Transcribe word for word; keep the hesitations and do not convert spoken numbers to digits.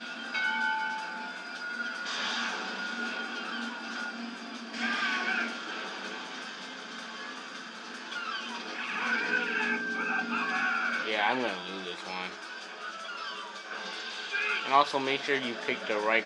Yeah, I'm gonna lose this one. And also make sure you pick the right